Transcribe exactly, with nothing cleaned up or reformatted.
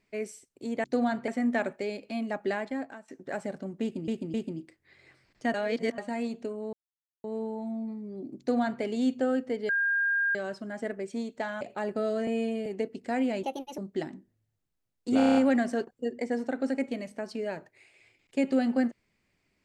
Es ir a tu mante a sentarte en la playa a, hace- a hacerte un picnic, picnic, picnic. O sea, te llevas ahí tu, tu, tu mantelito y te llevas una cervecita, algo de, de picar y ahí ya tienes un plan. Y Claro. bueno, eso, esa es otra cosa que tiene esta ciudad, que tú encuentras